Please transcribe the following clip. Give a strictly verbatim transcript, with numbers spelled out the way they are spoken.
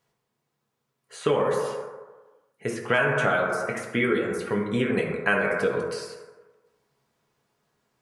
Source: His grandchild's experience from Evening Anecdotes.